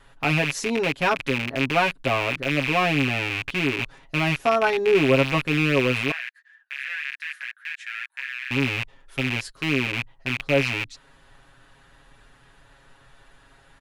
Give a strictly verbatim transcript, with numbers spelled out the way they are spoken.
I had seen the captain and Black Dog and the blind man, Pew, and I thought I knew what a buccaneer was like, a very different creature, according to me, from this clean and pleasant